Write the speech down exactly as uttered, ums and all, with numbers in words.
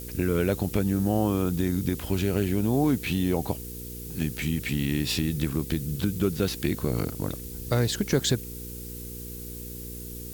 le, l'accompagnement euh, des, des projets régionaux et puis encore et puis, et puis essayer de développer d'autres aspects quoi, voilà. Euh, est-ce que tu acceptes